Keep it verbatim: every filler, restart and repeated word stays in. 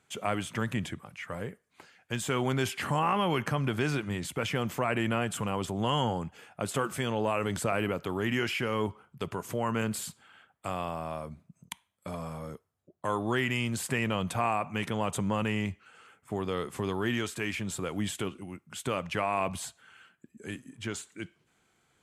I was drinking too much, right? And so when this trauma would come to visit me, especially on Friday nights when I was alone, I'd start feeling a lot of anxiety about the radio show, the performance, uh, uh, our ratings, staying on top, making lots of money for the for the radio station so that we still we still have jobs. It just it,